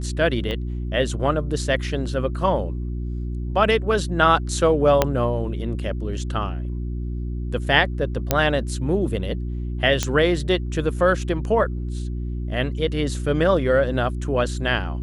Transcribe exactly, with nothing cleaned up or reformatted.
studied it as one of the sections of a cone, but it was not so well known in Kepler's time. The fact that the planets move in it has raised it to the first importance, and it is familiar enough to us now